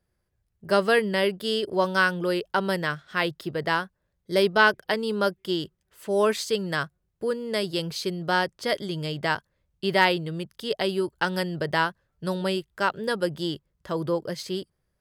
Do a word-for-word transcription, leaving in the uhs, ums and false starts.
ꯒꯕꯔꯅꯔꯒꯤ ꯋꯥꯉꯥꯡꯂꯣꯏ ꯑꯃꯅ ꯍꯥꯏꯈꯤꯕꯗ ꯂꯩꯕꯥꯛ ꯑꯅꯤꯃꯛꯀꯤ ꯐꯣꯔꯁꯁꯤꯡꯅ ꯄꯨꯟꯅ ꯌꯦꯡꯁꯤꯟꯕ ꯆꯠꯂꯤꯉꯩꯗ ꯏꯔꯥꯏ ꯅꯨꯃꯤꯠꯀꯤ ꯑꯌꯨꯛ ꯑꯉꯟꯕꯗ ꯅꯣꯡꯃꯩ ꯀꯥꯞꯅꯕꯒꯤ ꯊꯧꯗꯣꯛ ꯑꯁꯤ